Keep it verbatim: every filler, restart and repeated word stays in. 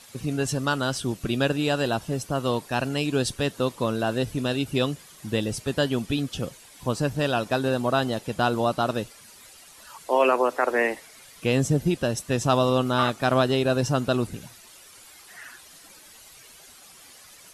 Este fin de semana, su primer día de la Festa do Carneiro Espeto con la décima edición del Espeta y un Pincho. José Cel, alcalde de Moraña, que tal? Boa tarde. Hola, boa tarde. Quen se cita este sábado na Carballeira de Santa Lucía?